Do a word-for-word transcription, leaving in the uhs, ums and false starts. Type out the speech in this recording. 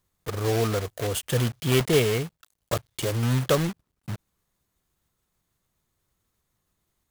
roller coaster इत्येते अत्यन्तं